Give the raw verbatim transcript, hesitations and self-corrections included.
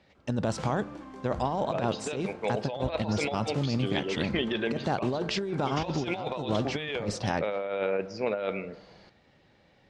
And the best part? They're all about safe, ethical, and responsible manufacturing. Get that luxury vibe without the luxury price tag.